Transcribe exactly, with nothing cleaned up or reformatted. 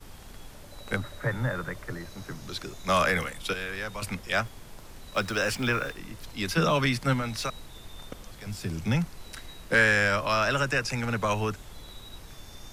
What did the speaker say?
Hvem fanden er det, der ikke kan læse en simpel besked? Nå, anyway, så jeg er bare sådan, ja. Og det er sådan lidt irriteret afvisende, men så skal han sælge den, ikke? Øh, og allerede der tænker man i baghovedet,